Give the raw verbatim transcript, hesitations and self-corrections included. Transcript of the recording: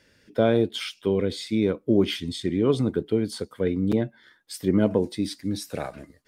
считает, что Россия очень серьезно готовится к войне с тремя балтийскими странами.